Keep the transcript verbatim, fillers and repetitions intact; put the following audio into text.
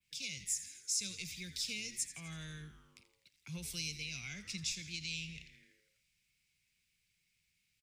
kids. So if your kids are, hopefully they are, contributing